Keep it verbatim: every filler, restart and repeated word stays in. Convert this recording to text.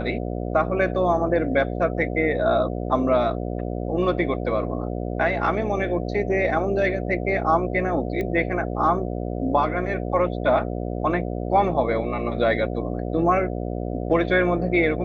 পারি, তাহলে তো আমাদের ব্যবসা থেকে আহ, আমরা উন্নতি করতে পারবো না। তাই আমি মনে করছি যে এমন জায়গা থেকে আম কেনা উচিত যেখানে আম বাগানের খরচটা অনেক কম হবে অন্যান্য জায়গার তুলনায়। তোমার পরিচয়ের মধ্যে কি এরকম